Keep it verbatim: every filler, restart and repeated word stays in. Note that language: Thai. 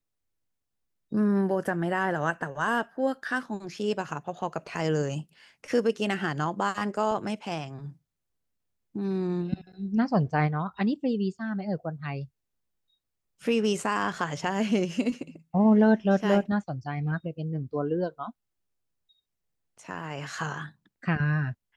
อืมโบจำไม่ได้แล้วอะแต่ว่าพวกค่าครองชีพอะค่ะพอๆกับไทยเลยคือไปกินอาหารนอกบ้านก็ไม่แพงอืมอืมน่าสนใจเนาะอันนี้ฟรีวีซ่าไหมเอ่ยคนไทยฟรีวีซ่าค่ะใช่ โอ้เลิศเลิ ศใช่เลิศน่าสนใจมากเลยเป็นหนึ่งตัวเลือกเนาะใช่ค่ะค่ะ